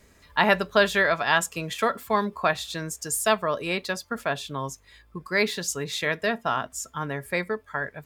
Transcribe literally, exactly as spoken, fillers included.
I had the pleasure of asking short-form questions to several E H S professionals who graciously shared their thoughts on their favorite part of